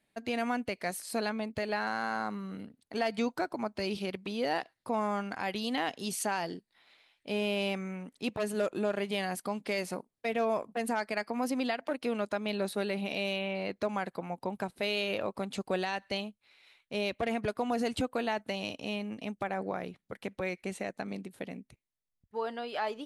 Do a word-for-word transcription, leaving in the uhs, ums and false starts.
No tiene manteca, es solamente la, mm, la yuca, como te dije, hervida con harina y sal. Em, y pues lo, lo rellenas con queso. Pero pensaba que era como similar porque uno también lo suele eh, tomar como con café o con chocolate. Eh, por ejemplo, ¿cómo es el chocolate en, en Paraguay? Porque puede que sea también diferente. Bueno, y hay